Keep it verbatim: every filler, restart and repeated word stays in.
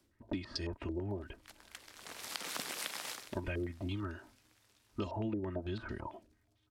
Thus saith the Lord, or thy Redeemer, the Holy One of Israel.